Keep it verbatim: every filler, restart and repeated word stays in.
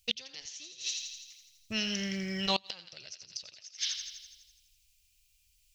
Yo nací, mm, no tanto las consolas.